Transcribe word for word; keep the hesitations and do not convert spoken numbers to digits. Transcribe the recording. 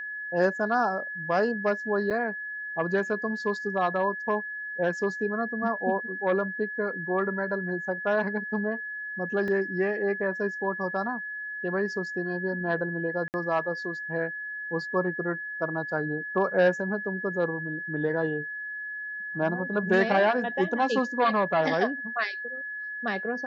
ऐसा ना भाई, बस वही है। अब जैसे तुम सुस्त ज्यादा हो तो ए, सुस्ती में ना तुम्हें ओ- ओलंपिक गोल्ड मेडल मिल सकता है, अगर तुम्हें मतलब ये ये एक ऐसा स्पोर्ट होता ना कि भाई सुस्ती में भी मेडल मिलेगा, जो ज्यादा सुस्त है उसको रिक्रूट करना चाहिए, तो ऐसे में तुमको जरूर मिल, मिलेगा ये। मैंने हाँ, मतलब देखा मैं यार, पता है ना इतना सुस्त कौन होता है भाई। Micro micro